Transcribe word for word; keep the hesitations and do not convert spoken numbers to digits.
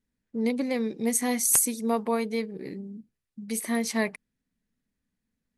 Ne bileyim mesela Sigma Boy diye bir bir tane şarkı